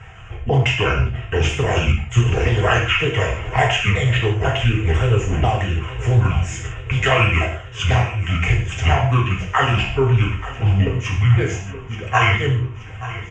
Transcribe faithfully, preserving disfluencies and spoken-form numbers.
Und dann das drei für drei Reichstädter hat den Umstock hier noch einer von Lage von uns. Die Geige, sie hatten gekämpft, haben wirklich alles probiert und nur zumindest mit einem